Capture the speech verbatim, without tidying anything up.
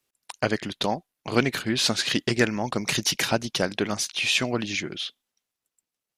Avec le temps, René Cruse s'inscrit également comme critique radical de l'institution religieuse.